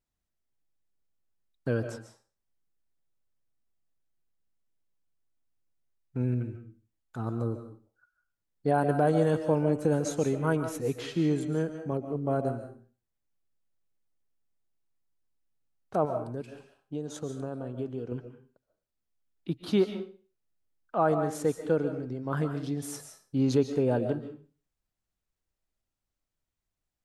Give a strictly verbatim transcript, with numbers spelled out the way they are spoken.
Evet. Hmm, anladım. Yani ben yine formaliteden sorayım. Hangisi? Ekşi yüz mü? Magnum badem mi? Tamamdır. Yeni sorumla hemen geliyorum. İki aynı sektör mü diyeyim, aynı cins yiyecekle geldim.